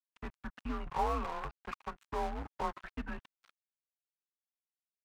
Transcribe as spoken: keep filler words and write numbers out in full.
repealing all laws that control or prohibit